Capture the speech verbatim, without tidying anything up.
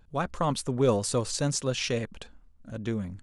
Why prompts the will so senseless shaped a doing?